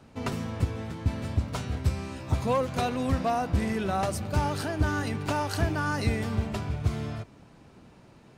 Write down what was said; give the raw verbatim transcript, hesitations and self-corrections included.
הכל כלול בדיל, אז פקח עיניים, פקח עיניים.